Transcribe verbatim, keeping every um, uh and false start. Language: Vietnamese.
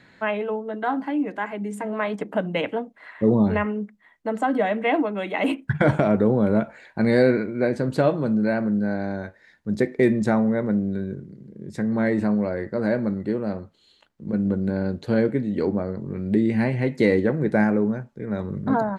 may luôn, lên đó thấy người ta hay đi săn mây chụp hình đẹp lắm. Đúng rồi. năm năm sáu giờ em réo mọi người dậy. Đúng rồi đó. Anh nghĩ ra sớm sớm mình ra mình à, mình check in xong cái mình săn mây xong rồi có thể mình kiểu là mình mình à, thuê cái dịch vụ mà mình đi hái hái chè giống người ta luôn á, tức là mình, nó có À,